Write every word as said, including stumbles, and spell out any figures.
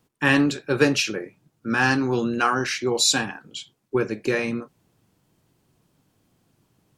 And eventually, man will nourish your sand where the game